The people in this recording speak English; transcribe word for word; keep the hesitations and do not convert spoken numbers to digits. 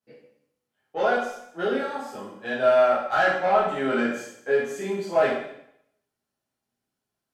Well, that's really awesome, and uh, I applaud you. And it's it seems like